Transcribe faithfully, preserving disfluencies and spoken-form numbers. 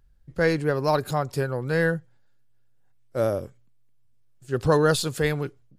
page. We have a lot of content on there. Uh, if you're a pro wrestling fan, we,